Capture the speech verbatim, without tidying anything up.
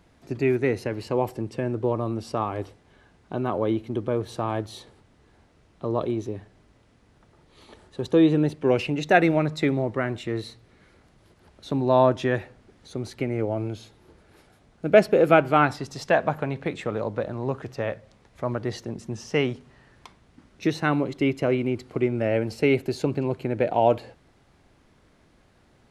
to do this every so often, turn the board on the side, and that way you can do both sides a lot easier. So we're still using this brush and just adding one or two more branches, some larger, some skinnier ones. The best bit of advice is to step back on your picture a little bit and look at it from a distance and see just how much detail you need to put in there, and see if there's something looking a bit odd.